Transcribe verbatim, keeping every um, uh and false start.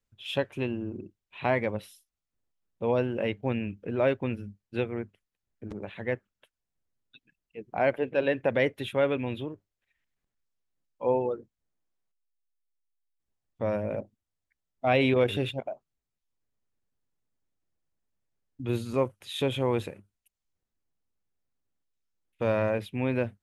شكل الحاجة بس. هو الايقون الايكونز ظهرت، الحاجات كده. عارف انت اللي انت بعدت شوية بالمنظور. هو ده. ف ايوه شاشة. بالظبط الشاشة وسعت. فاسمه ايه ده؟